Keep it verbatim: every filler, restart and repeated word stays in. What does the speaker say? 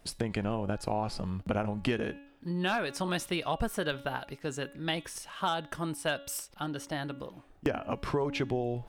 thinking, oh, that's awesome, but I don't get it. No, it's almost the opposite of that because it makes hard concepts understandable. Yeah, approachable,